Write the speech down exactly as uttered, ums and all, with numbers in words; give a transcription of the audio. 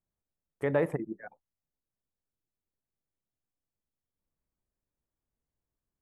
Cái đấy thì